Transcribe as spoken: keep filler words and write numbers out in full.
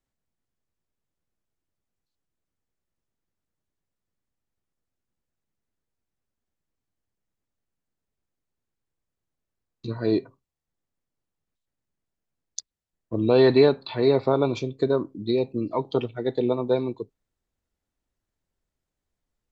دي حقيقة. والله يا ديت حقيقة فعلا، عشان كده ديت من أكتر الحاجات اللي أنا دايما كنت